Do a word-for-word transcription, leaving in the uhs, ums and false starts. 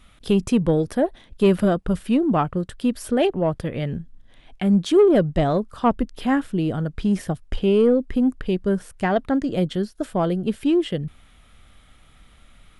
Katie Boulter gave her a perfume bottle to keep slate water in, and Julia Bell copied carefully on a piece of pale pink paper scalloped on the edges the following effusion.